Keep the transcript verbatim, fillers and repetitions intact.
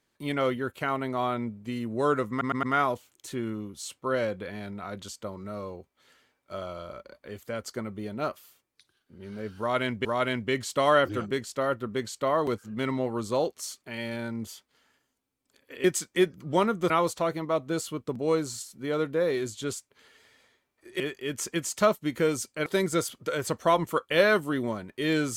you know, you're counting on the word of mouth to spread, and I just don't know uh, if that's going to be enough. I mean, they've brought in brought in big star after yeah. big star after big star with minimal results, and it's it. One of the I was talking about this with the boys the other day is just. It, it's it's tough because I think this it's a problem for everyone is